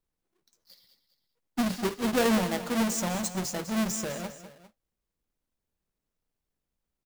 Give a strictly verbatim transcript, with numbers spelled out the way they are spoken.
Il faut également la connaissance de sa demi-sœur,